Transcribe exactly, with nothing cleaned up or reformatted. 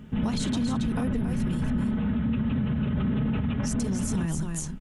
Why should you not be open with me? Still silence.